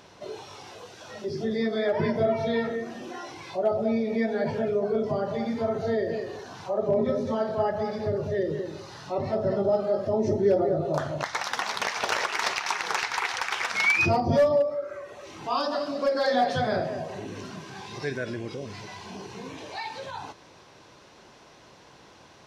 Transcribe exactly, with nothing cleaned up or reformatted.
इसके लिए मैं अपनी तरफ से और अपनी इंडियन नेशनल लोकल पार्टी की तरफ से और बहुजन समाज पार्टी की तरफ से आपका धन्यवाद करता हूँ, शुक्रिया अदा करता हूँ। साथियों, पाँच अक्टूबर का इलेक्शन है।